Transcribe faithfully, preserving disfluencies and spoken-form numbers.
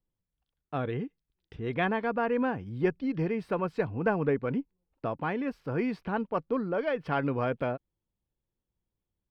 अरे, ठेगानाका बारेमा यति धेरै समस्या हुँदाहुँदै पनि तपाईँले सही स्थान पत्तो लगाइ छाड्नुभयो त!